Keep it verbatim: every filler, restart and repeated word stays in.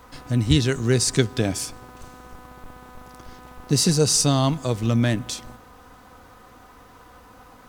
and he's at risk of death. This is a psalm of lament.